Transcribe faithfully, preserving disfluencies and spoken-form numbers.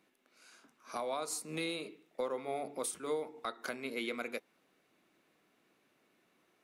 Hawaasni Oromoo Osloo akka inni eeyyama argate.